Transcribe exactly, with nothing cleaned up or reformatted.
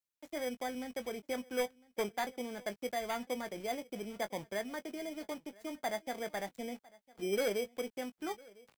Eventualmente, por ejemplo, contar con una tarjeta de banco materiales que permita comprar materiales de construcción para hacer reparaciones leves, por ejemplo,